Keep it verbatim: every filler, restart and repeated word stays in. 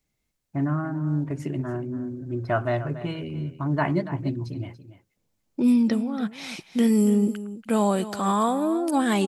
Thế nó thực sự là mình trở về với cái hoang dại nhất của tình chị này. Ừ, đúng rồi. Nên- Rồi có ngoài